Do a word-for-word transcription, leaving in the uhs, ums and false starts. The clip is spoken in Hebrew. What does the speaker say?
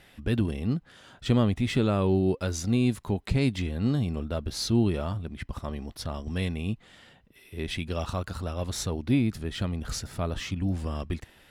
בדואין. השם האמיתי שלה הוא אזניב קוקייג'יין, היא נולדה בסוריה למשפחה ממוצא ארמני, שהיגרה אחר כך לערב הסעודית, ושם היא נחשפה לשילוב הבלתי...